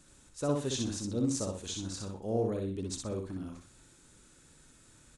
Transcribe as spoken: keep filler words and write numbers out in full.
Selfishness and unselfishness have already been spoken of.